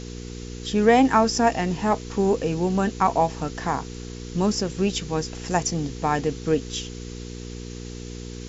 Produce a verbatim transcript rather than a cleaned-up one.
She ran outside and helped pull a woman out of her car, most of which was flattened by the bridge.